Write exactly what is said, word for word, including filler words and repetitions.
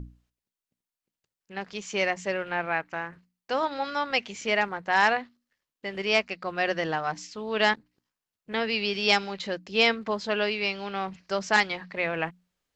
No quisiera ser una rata. Todo el mundo me quisiera matar. Tendría que comer de la basura. No viviría mucho tiempo. Solo viven unos dos años, creo. La